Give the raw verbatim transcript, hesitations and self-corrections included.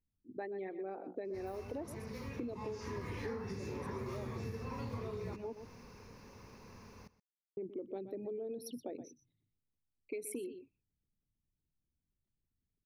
dañarla, dañar a otras, sino por digamos, por ejemplo, planteémoslo en nuestro país, que sí,